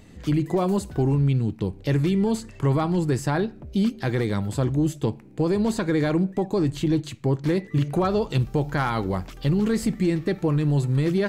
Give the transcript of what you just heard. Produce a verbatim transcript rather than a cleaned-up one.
y licuamos por un minuto. Hervimos, probamos de sal y agregamos al gusto. Podemos agregar un poco de chile chipotle licuado en poca agua. En un recipiente ponemos media